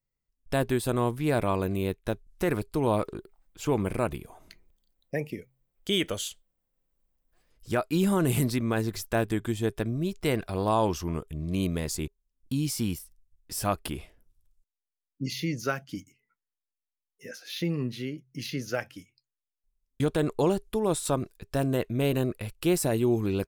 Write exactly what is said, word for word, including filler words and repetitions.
täytyy sanoa vieraalleni, että tervetuloa Suomen radioon. Thank you. Kiitos. Ja ihan ensimmäiseksi täytyy kysyä, että miten lausun nimesi Ishizaki? Ishizaki. Yes, Shinji Ishizaki. Joten olet tulossa tänne meidän kesäjuhlille